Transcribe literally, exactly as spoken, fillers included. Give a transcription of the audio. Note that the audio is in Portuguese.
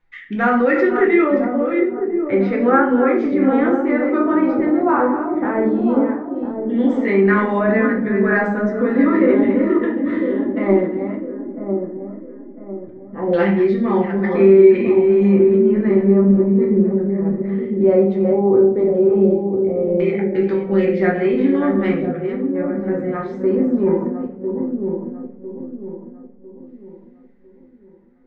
Na noite anterior, foi. Ele chegou à noite, de manhã cedo foi quando a gente teve lá. Aí, não sei, na hora meu coração escolheu ele. É, aí larguei de mão, porque ele, menina, ele é muito lindo, cara. E aí, tipo, eu peguei, é, eu tô com ele já desde novembro, né? Já vai fazer acho seis meses.